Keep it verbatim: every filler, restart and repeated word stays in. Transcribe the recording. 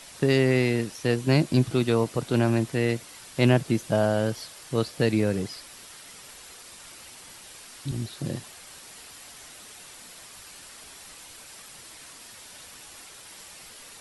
este Cesne influyó oportunamente en artistas posteriores. No sé.